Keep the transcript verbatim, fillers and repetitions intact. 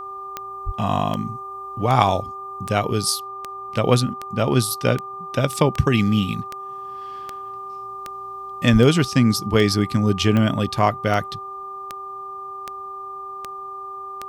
um, wow, that was, that wasn't, that was, that, that felt pretty mean. And those are things, ways that we can legitimately talk back to